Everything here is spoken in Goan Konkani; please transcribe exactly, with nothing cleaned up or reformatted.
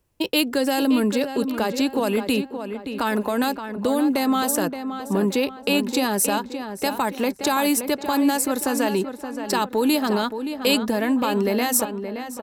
एक गजाल म्हणजे उदकाची क्वॉलिटी। काणकोणांत दोन डॅमां आसात, म्हणजे एक जे आसा त्या फाटले चाळीस ते पन्नास वर्सां जाली। चापोली हांगा एक धरण बांदलेलें आसा।